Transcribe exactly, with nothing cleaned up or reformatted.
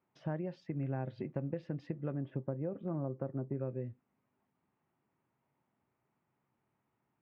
àrees similars i també sensiblement superiors en l'alternativa B.